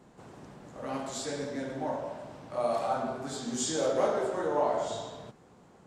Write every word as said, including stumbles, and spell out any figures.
I don't have to say it again tomorrow. Uh, and this, you see that right before your eyes.